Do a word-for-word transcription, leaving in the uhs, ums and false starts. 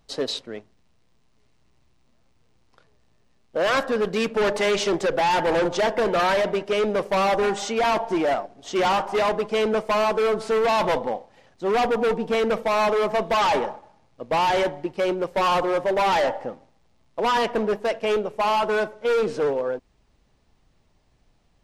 history. After the deportation to Babylon, Jeconiah became the father of Shealtiel. Shealtiel became the father of Zerubbabel. Zerubbabel became the father of Abiad. Abiad became the father of Eliakim. Eliakim became the father of Azor.